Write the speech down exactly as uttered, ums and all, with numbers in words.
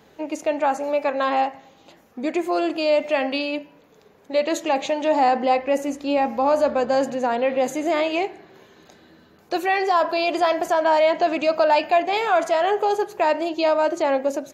किस कंट्रास्टिंग में करना है। ब्यूटीफुल ये ट्रेंडी लेटेस्ट कलेक्शन जो है ब्लैक ड्रेसेस की है, बहुत ज़बरदस्त डिज़ाइनर ड्रेसेस हैं ये। तो फ्रेंड्स आपको ये डिज़ाइन पसंद आ रहे हैं तो वीडियो को लाइक कर दें और चैनल को सब्सक्राइब नहीं किया हुआ तो चैनल को सब्सक्राइब